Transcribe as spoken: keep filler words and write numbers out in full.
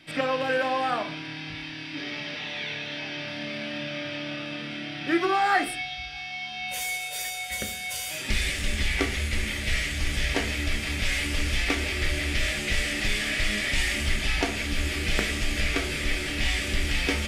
It's gonna let it all out. Evil eyes!